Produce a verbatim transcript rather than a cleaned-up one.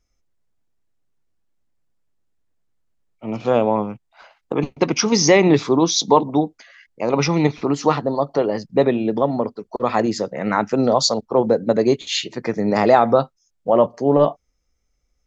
انا فاهم اه. طب انت بتشوف ازاي ان الفلوس برضو، يعني انا بشوف ان الفلوس واحده من اكتر الاسباب اللي دمرت الكره حديثا. يعني عارفين ان اصلا الكره ب- ما بقتش فكره انها لعبه ولا بطوله،